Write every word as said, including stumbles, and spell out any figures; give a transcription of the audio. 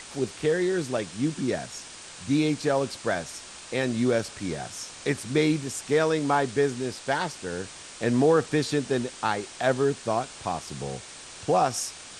with carriers like U P S, D H L Express, and U S P S. It's made scaling my business faster and more efficient than I ever thought possible. Plus,